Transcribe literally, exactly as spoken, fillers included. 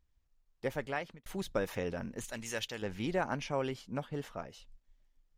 Der Vergleich mit Fußballfeldern ist an dieser Stelle weder anschaulich noch hilfreich.